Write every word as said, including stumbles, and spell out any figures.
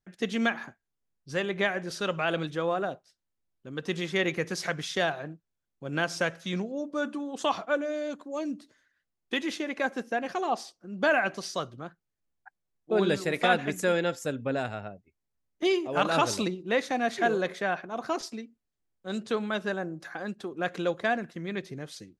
بتجي معها زي اللي قاعد يصير بعالم الجوالات، لما تجي شركة تسحب الشاحن والناس ساكتين وبدو صح عليك وانت، تجي الشركات الثانية خلاص انبلعت الصدمة، كل الشركات بتسوي نفس البلاهة هذه. ايه ارخص لي، ليش انا اشحن لك شاحن؟ ارخص لي انتم مثلا انتم. لكن لو كان الكوميونتي نفسي